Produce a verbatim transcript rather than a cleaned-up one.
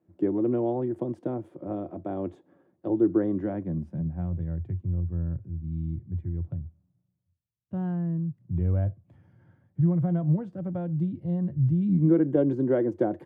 Get, let them know all your fun stuff uh, about Elder Brain Dragons and how they are taking over the material plane. Fun. Do it. If you want to find out more stuff about D and D, you can go to dungeons and dragons dot